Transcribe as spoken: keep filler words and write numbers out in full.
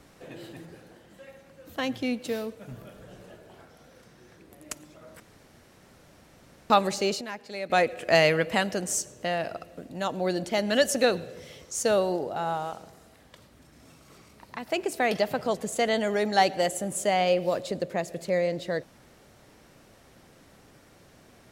Thank you, Joe. Conversation actually about uh, repentance uh, not more than ten minutes ago. So uh, I think it's very difficult to sit in a room like this and say, what should the Presbyterian Church